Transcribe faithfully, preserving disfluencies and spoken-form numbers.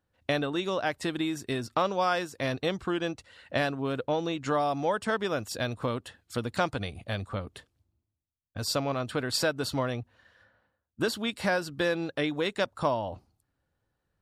and illegal activities is unwise and imprudent and would only draw more turbulence, end quote, for the company, end quote. As someone on Twitter said this morning, this week has been a wake-up call.